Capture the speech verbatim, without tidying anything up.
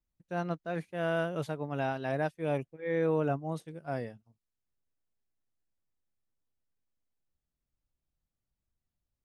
Te da nostalgia, o sea, como la, la gráfica del juego, la música. Ah, ya.